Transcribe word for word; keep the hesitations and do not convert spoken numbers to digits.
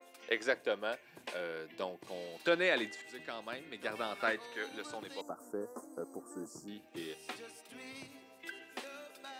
Exactement. Euh, donc, on tenait à les diffuser quand même, mais gardez en tête que le son n'est pas parfait euh, pour ceux-ci. Et